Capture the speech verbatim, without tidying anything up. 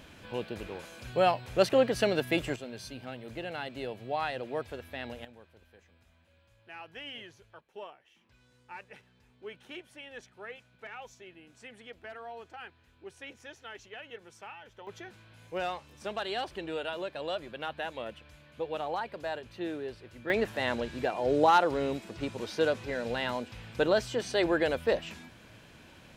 pull it through the door. Well, let's go look at some of the features on this Sea Hunt. You'll get an idea of why it'll work for the family and work for the fishermen. Now these are plush. I, we keep seeing this great bow seating. It seems to get better all the time. With seats this nice, you gotta get a massage, don't you? Well, somebody else can do it. I, look, I love you, but not that much. But what I like about it too is if you bring the family, you got a lot of room for people to sit up here and lounge. But let's just say we're gonna fish.